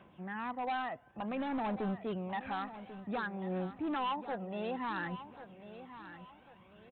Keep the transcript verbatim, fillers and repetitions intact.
นะเพราะว่ามันไม่แน่นอนจริงๆนะคะอย่างพี่น้องกลุ่มนี้ค่ะ